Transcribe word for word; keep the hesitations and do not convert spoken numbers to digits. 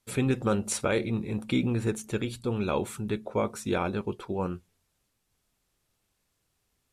findet man zwei in entgegengesetzte Richtung laufende koaxiale Rotoren.